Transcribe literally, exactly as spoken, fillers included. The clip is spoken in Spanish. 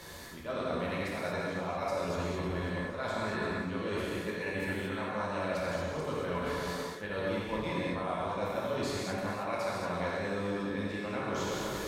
Y claro, también hay que estar atentos a la racha de los equipos que vienen por detrás. Yo creo que Tenerife y Girona puedan llegar hasta esos puestos, pero, pero tiempo tiene para poder hacerlo y si sacan una racha como la que ha tenido en Girona, pues